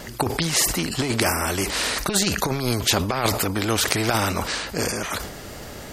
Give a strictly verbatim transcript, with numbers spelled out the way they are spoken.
copisti legali. Così comincia Bartoli lo scrivano, eh,